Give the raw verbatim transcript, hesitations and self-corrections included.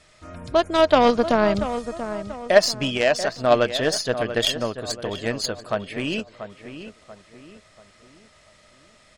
But not all the time. S B S acknowledges the traditional custodians of country